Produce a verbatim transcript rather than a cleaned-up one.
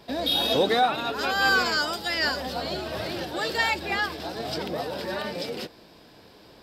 हो गया हो गया भूल गए क्या?